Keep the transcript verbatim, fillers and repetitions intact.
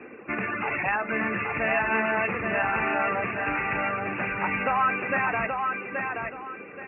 I haven't said enough. I thought that I thought that I